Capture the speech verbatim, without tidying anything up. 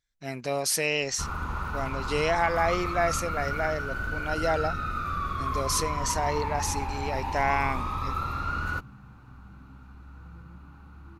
Entonces, cuando llegas a la isla, esa es la isla de los Punayala, entonces en esa isla sí, ahí están